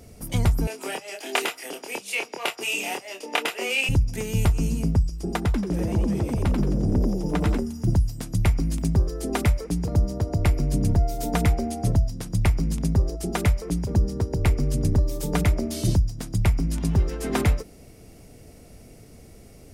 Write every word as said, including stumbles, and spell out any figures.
Instagram, they could appreciate what we have, baby.